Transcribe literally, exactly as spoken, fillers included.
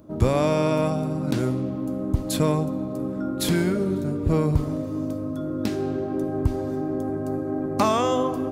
Bottom top to the hood.